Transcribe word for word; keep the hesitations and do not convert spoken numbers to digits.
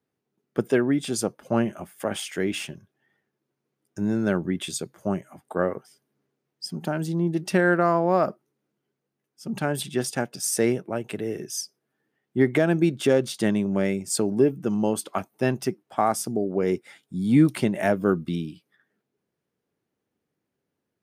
But there reaches a point of frustration, and then there reaches a point of growth. Sometimes you need to tear it all up. Sometimes you just have to say it like it is. You're going to be judged anyway, so live the most authentic possible way you can ever be.